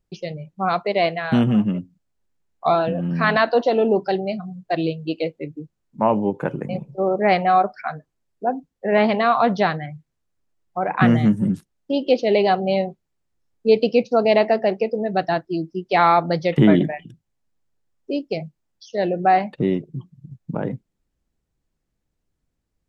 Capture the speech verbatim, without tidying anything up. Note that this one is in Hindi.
स्टेशन है, वहां पे रहना हम्म हम्म वहां पे। हम्म और हम्म, खाना तो चलो लोकल में हम कर लेंगे कैसे भी। हाँ वो कर लेंगे। तो रहना और खाना, मतलब रहना और जाना है और हम्म आना है। हम्म हम्म ठीक है चलेगा। मैं ये टिकट्स वगैरह का करके तुम्हें बताती हूँ कि क्या बजट पड़ रहा है। ठीक। ठीक है, चलो बाय। ठीक। बाय।